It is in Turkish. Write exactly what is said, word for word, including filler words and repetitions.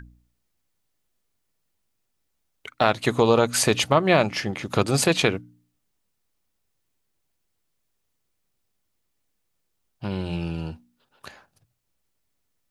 Erkek olarak seçmem yani çünkü kadın seçerim. Hmm.